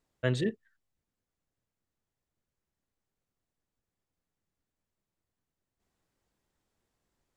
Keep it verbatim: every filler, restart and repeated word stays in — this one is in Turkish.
bence.